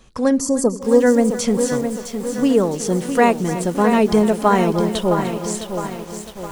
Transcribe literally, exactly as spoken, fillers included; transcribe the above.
Glimpses of glitter and tinsel, wheels and fragments of unidentifiable toys.